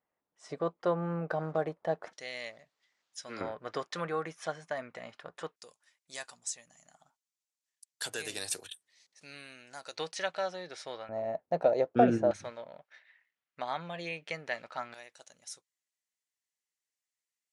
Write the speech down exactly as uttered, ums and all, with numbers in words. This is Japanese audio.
仕事も頑張りたくて、その、うんまあ、どっちも両立させたいみたいな人はちょっと嫌かもしれないな。家庭的な人かもしれない。うん、なんかどちらかというとそうだね。なんかやっぱりさ、うん、その、まああんまり現代の考え方にはそ